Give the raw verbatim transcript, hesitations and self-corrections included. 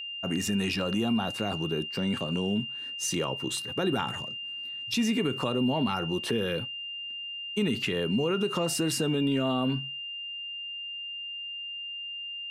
تبعیض نژادی هم مطرح بوده چون این خانم سیاه‌پوسته. ولی به هر حال چیزی که به کار ما مربوطه اینه که مورد کاستر سمنیا هم